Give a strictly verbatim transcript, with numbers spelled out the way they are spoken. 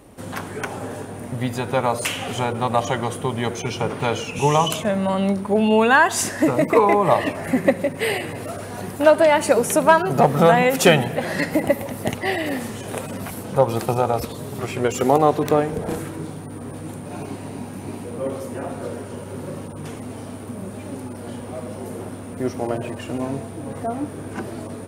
Widzę teraz, że do naszego studio przyszedł też gulasz. Szymon Gumularz. Tak, gulasz. No to ja się usuwam. Dobrze, daję w cień. Dobrze, to zaraz prosimy Szymona tutaj. Już momencik, Szymon.